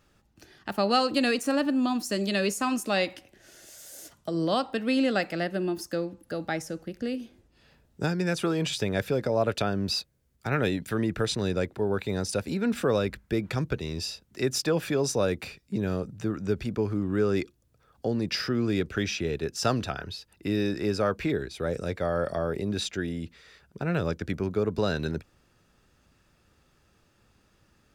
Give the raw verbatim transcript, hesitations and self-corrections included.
I thought, well, you know, it's eleven months and, you know, it sounds like a lot, but really like eleven months go go by so quickly. I mean, that's really interesting. I feel like a lot of times, I don't know, for me personally, like we're working on stuff, even for like big companies, it still feels like, you know, the the people who really only truly appreciate it sometimes is, is our peers, right? Like our, our industry, I don't know, like the people who go to Blend and the